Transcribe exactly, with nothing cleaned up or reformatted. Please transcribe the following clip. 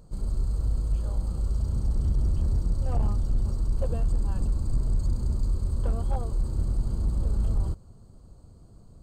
Ja, det blev så här. Det var halv.